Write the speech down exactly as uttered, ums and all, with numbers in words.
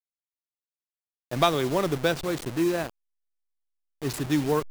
And by the way, one of the best ways to do that is to do work